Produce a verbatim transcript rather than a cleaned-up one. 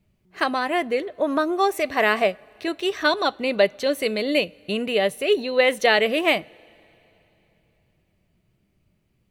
हमारा दिल उमंगों से भरा है क्योंकि हम अपने बच्चों से मिलने इंडिया से यू एस जा रहे हैं।